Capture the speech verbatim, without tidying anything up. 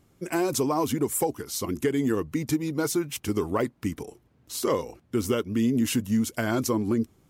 Ads allows you to focus on getting your B two B message to the right people. So, does that mean you should use ads on LinkedIn?